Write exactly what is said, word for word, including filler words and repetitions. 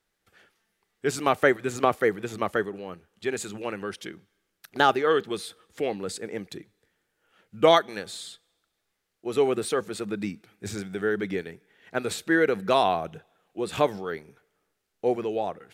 This is my favorite. This is my favorite. This is my favorite one. Genesis one and verse two. Now the earth was formless and empty. Darkness was over the surface of the deep. This is the very beginning. And the Spirit of God was hovering over the waters.